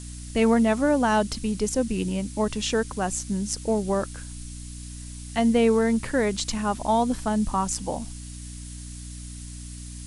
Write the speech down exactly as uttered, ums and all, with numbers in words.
They were never allowed to be disobedient or to shirk lessons or work, and they were encouraged to have all the fun possible.